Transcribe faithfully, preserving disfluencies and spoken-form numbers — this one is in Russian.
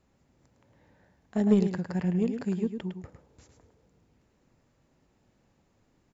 амелька карамелька ютуб